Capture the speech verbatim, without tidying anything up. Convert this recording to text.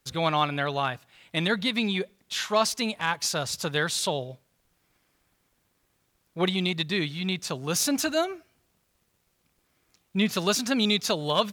is going on in their life, and they're giving you trusting access to their soul, what do you need to do? You need to listen to them. You need to listen to them. You need to love